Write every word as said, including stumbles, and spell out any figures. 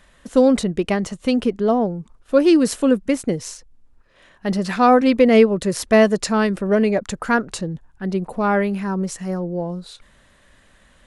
Thornton began to think it long, for he was full of business, and had hardly been able to spare the time for running up to Crampton and inquiring how Miss Hale was.